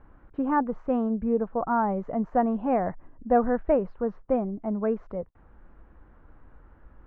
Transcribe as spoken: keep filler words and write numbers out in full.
She had the same beautiful eyes and sunny hair, though her face was thin and wasted.